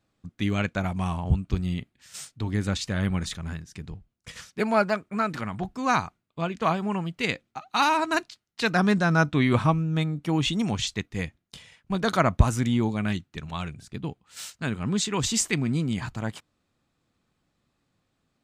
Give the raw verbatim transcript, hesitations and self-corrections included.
って言われたら、まあ本当に土下座して謝るしかないんですけど、でもまあな、なんていうかな、僕は割とああいうものを見て、ああなっちゃダメだなという反面教師にもしてて、まあ、だからバズりようがないっていうのもあるんですけど、なんていうかな、むしろシステムにに働き